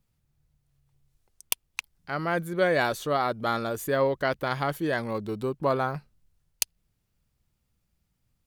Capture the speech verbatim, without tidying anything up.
Amea di be yeasrɔ̃ agbalẽ siawo katã hafi yeaŋlɔ dodokpɔ la.